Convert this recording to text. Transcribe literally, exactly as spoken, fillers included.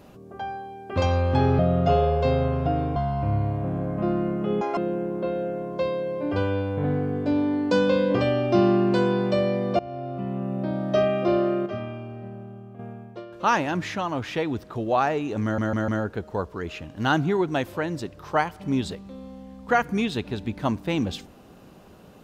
Hi, I'm Sean O'Shea with Kawai America Corporation, and I'm here with my friends at Craft Music. Craft Music has become famous